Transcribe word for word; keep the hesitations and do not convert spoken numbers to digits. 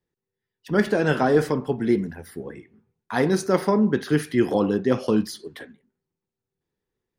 Ich möchte eine Reihe von Problemen hervorheben. Eines davon betrifft die Rolle der Holzunternehmen.